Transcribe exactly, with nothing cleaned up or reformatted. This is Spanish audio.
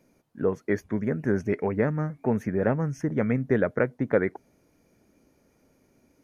Los estudiantes de Oyama consideraban seriamente la práctica de